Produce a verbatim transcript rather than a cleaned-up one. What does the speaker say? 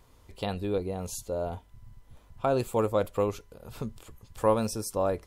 you can do against uh, highly fortified pro provinces like